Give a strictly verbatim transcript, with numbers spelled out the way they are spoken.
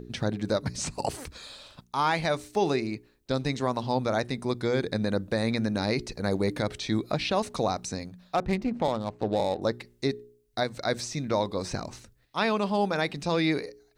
and try to do that myself. I have fully done things around the home that I think look good, and then a bang in the night, and I wake up to a shelf collapsing, a painting falling off the wall. Like it, I've I've seen it all go south. I own a home, and I can tell you,